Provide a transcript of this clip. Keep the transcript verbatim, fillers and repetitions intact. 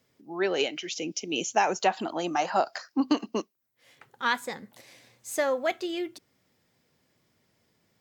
really interesting to me. So that was definitely my hook. Awesome. So what do you do?